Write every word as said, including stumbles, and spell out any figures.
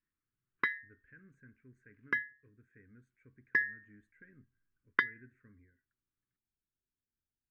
The Penn Central segment of the famous Tropicana juice train operated from here.